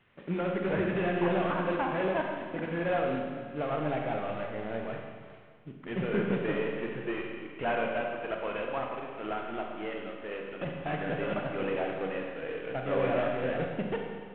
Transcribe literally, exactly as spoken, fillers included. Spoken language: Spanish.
No se considera ni lavarme el pelo, se considera lavarme la calva, o sea que me da igual. Eso, eso te, eso te, claro, exacto, te la podrías mojar porque estás lavando la piel, no sé, de pronto ya habría un vacío legal con eso, eh, vacío legal, vacío legal.